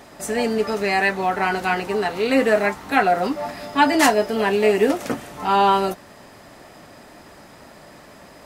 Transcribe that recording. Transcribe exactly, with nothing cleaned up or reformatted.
ഇന്നിപ്പോ വേറെ ബോർഡർ ആണ് കാണിക്കുന്നത്. നല്ലൊരു റെഡ് കളറും അതിനകത്ത് നല്ലൊരു